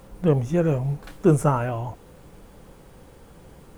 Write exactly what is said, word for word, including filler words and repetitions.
เริ่มเชี่ยเลยตื่นสายอ๋อ